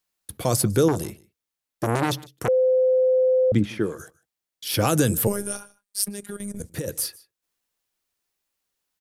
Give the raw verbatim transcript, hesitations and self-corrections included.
possibility. Diminished be sure. Schadenfreude, snickering in the pits.